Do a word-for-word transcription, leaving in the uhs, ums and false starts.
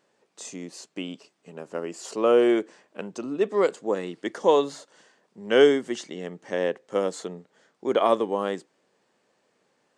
to speak in a very slow and deliberate way, because no visually impaired person would otherwise